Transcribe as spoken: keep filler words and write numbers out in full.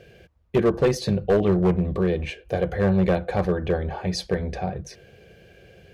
It replaced an older wooden bridge that apparently got covered during high spring tides.